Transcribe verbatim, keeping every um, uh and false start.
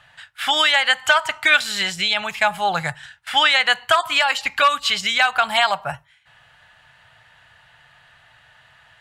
Voel jij dat dat de cursus is die je moet gaan volgen? Voel jij dat dat de juiste coach is die jou kan helpen?